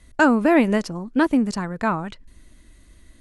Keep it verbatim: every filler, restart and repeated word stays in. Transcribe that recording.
Oh, very little, nothing that I regard.